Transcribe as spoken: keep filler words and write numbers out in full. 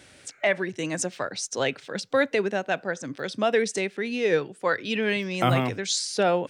everything is a first. Like first birthday without that person, first Mother's Day for you, for, you know what I mean? Uh-huh. Like there's so